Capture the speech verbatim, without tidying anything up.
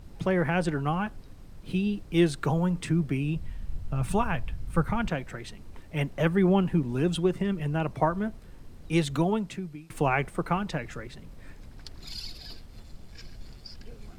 player has it or not, he is going to be uh, flagged for contact tracing. And everyone who lives with him in that apartment is going to be flagged for contact tracing.